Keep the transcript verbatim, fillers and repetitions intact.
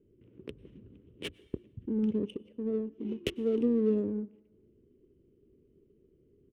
Морочить, хвала тебе, аллилуйя.